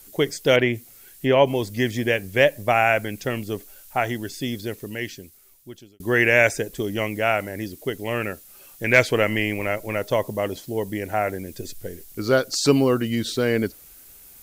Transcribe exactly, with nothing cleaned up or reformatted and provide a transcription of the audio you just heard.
quick study. He almost gives you that vet vibe in terms of how he receives information, which is a great asset to a young guy, man. He's a quick learner. And that's what I mean when I when I talk about his floor being higher than anticipated. Is that similar to you saying it's